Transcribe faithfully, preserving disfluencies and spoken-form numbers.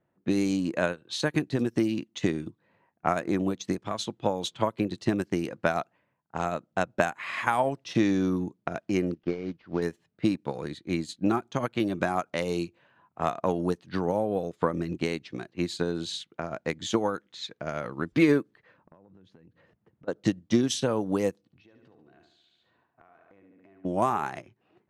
the uh, Second Timothy two, uh, in which the Apostle Paul is talking to Timothy about uh, about how to uh, engage with people. He's he's not talking about a uh, a withdrawal from engagement. He says uh, exhort, uh, rebuke, all of those things, but to do so with gentleness. Uh, and, and why?